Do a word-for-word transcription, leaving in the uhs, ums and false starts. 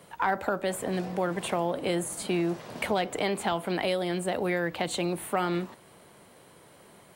Our purpose in the Border Patrol is to collect intel from the aliens that we're catching from